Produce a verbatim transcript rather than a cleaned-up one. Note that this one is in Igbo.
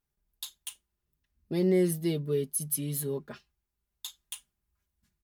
Wenesde bụ etiti izu ụka.